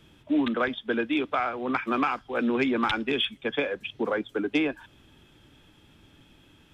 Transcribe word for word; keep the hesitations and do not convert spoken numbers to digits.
تكون رئيس بلديه، ونحن نعرف انه هي ما عندهاش الكفاءه باش تكون رئيس بلديه.